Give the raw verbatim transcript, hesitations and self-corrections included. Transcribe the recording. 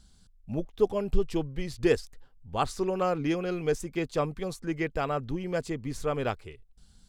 মুক্তকণ্ঠ চব্বিশ desk Barcelona Lionel মেসিকে champions লিগে টানা দুই ম্যাচে বিশ্রামে রাখে